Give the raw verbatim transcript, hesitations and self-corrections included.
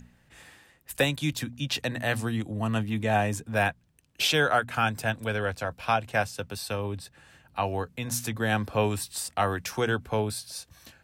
Thank you to each and every one of you guys that share our content, whether it's our podcast episodes, our Instagram posts, our Twitter posts.